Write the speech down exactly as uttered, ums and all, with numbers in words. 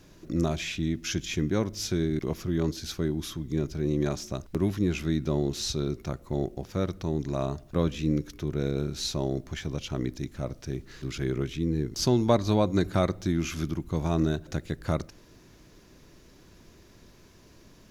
Nasi przedsiębiorcy oferujący swoje usługi na terenie miasta również wyjdą z taką ofertą dla rodzin, które są posiadaczami tej karty dużej rodziny. Są bardzo ładne karty już wydrukowane, tak jak karty